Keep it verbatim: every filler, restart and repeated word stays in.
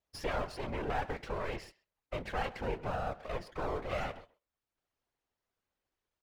themselves in new laboratories and try to evolve as Gold had.